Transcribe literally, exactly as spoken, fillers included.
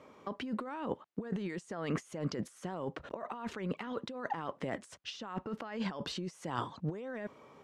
help you grow. Whether you're selling scented soap or offering outdoor outfits, Shopify helps you sell wherever